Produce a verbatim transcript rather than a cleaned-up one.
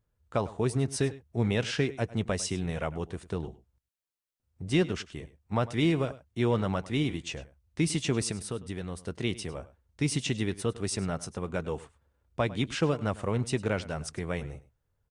колхозницы, умершей от непосильной работы в тылу. Дедушки Матвеева Иона Матвеевича тысяча восемьсот девяносто третьего — тысяча девятьсот восемнадцатого годов, погибшего на фронте гражданской войны.